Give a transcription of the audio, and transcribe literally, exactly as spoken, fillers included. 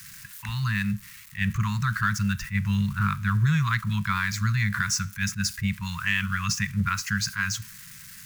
fall in and put all their cards on the table. Uh, they're really likable guys, really aggressive business people and real estate investors as